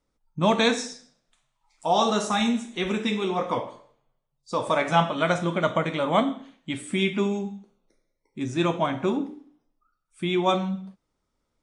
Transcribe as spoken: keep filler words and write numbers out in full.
Notice all the signs, everything will work out. So for example, let us look at a particular one. If phi two is zero point two, phi one